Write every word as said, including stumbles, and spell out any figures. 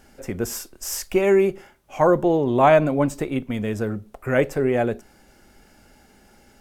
This scary, horrible lion that wants to eat me, there's a greater reality.